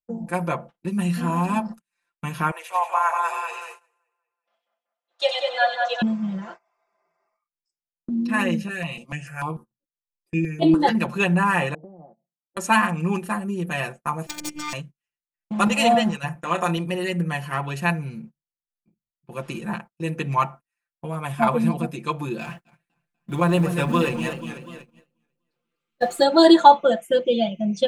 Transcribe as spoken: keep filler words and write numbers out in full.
ก็แบบเล่น อืม Minecraft Minecraft นี่ชอบมากเลย เกม เกมแนวนี้ เกม ยังไงนะ? อืใชม ่ ๆ Minecraft คือมัน เป็นแเบล่นบ กับเพื่อนได้ แล้วก็ ก็สร้างนู่นสร้างนี่ไปอะ ตาม ภาษาเด็กน้อย อ๋ตอนนี้ก็ยังเล่นอ อยู่นะ แต่ว่าตอนนี้ไม่ได้เล่นเป็น Minecraft เวอร์ชัน ปกติแล้ว เล่นเป็น Mod เพราะว่า อ๋อ Minecraft เเวอร์ชันปกติก็เบื่อ หรือว่าเล่นเป็นเซิร์ฟเวอร์ อย่างเงี้ย แบบเซิร์ฟเวอร์ที่เขาเปิดเซิร์ฟใหญ่ ๆ กัน ใช่